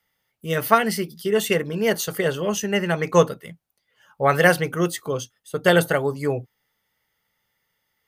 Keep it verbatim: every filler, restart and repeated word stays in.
Η εμφάνιση και κυρίως η ερμηνεία της Σοφίας Βόσου είναι δυναμικότατη. Ο Ανδρέας Μικρούτσικος στο τέλος του τραγουδιού